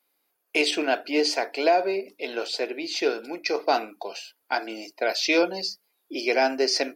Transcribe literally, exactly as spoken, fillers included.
Es una pieza clave en los servicios de muchos bancos, administraciones y grandes empresas.